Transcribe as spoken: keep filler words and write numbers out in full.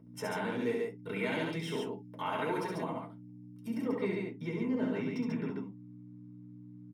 ചാനലിലെ reality show അരോചകമാണ്. ഇതിലൊക്കെ എങ്ങനെ റേറ്റിംഗ് കിട്ടും?